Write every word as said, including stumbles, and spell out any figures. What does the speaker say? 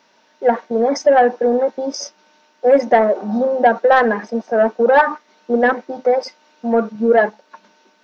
La finestra del primer pis és de llinda plana sense decorar i l'ampit és motllurat.